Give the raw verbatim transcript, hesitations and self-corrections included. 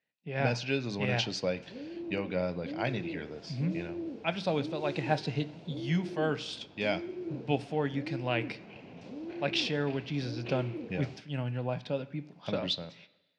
Yeah. messages is when it's Yeah. just like, "Yo, God, like, I need to hear this," Mhm. you know? I've just always felt like it has to hit you first Yeah. before you can, like like, share what Jesus has done Yeah. with you know, in your life to other people, so hundred percent.